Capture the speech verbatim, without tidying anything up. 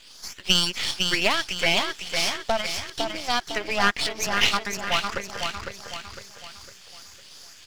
the, the reactant, but it's speeding up the reactions are happening more quickly.